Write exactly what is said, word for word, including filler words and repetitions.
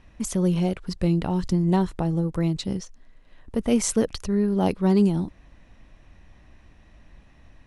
My silly head was banged often enough by low branches, but they slipped through like running elk.